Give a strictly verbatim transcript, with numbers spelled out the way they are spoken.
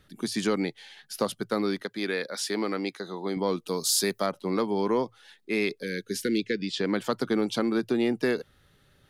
in questi giorni sto aspettando di capire assieme a un'amica che ho coinvolto se parte un lavoro, e eh, questa amica dice: ma il fatto che non ci hanno detto niente